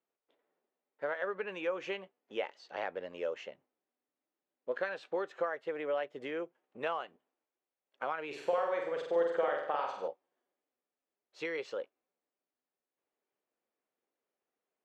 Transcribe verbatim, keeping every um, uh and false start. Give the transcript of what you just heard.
Have I ever been in the ocean? Yes, I have been in the ocean. What kind of sports car activity would I like to do? None. I want to be as far away from a sports car as possible. Seriously.